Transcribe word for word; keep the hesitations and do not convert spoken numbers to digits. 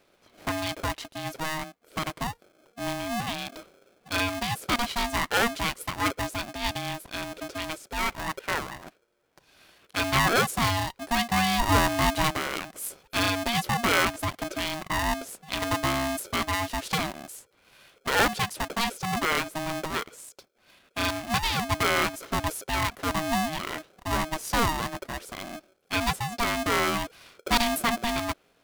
The Portuguese word faca, meaning blade, and these finishes are objects that represent deities and contain a spirit or power. And there are also grippery or magi bags, and these were bags that contain herbs, animal bones, feathers, or stones. The objects were placed in the bags and then blessed. And many of the bags hold a spirit called a mulia, or the soul of a person. And this is done by putting something in the